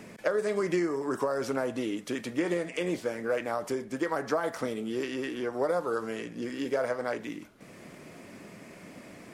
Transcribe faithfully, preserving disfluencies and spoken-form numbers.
Everything we do requires an I D. To, to get in anything right now, to, to get my dry cleaning, you, you, you, whatever, I mean, you, you got to have an I D.